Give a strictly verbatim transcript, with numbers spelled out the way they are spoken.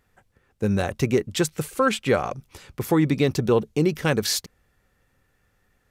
than that to get just the first job before you begin to build any kind of st-